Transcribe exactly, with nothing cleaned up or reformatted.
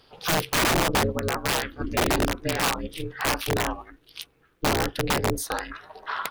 Finally, when I arrived at the end of the alley in half an hour, we went to get inside.